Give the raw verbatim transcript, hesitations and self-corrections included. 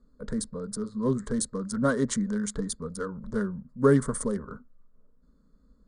Uh, taste buds. Those, those are taste buds. They're not itchy. They're just taste buds. They're they're ready for flavor.